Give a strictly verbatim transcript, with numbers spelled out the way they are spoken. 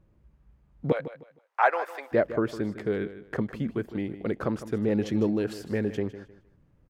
But I don't think that person could compete with me when it comes to managing the lifts, managing